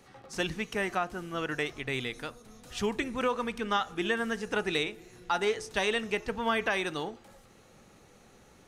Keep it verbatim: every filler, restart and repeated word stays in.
സെൽഫിക്കായി കാത്തുനിന്നവരുടെ ഇടയിലേക്ക്. Shooting പുരോഗമിക്കുന്ന villain എന്ന ചിത്രത്തിലെ അതേ സ്റ്റൈലൻ ഗെറ്റപ്പുമായിട്ടായിരുന്നു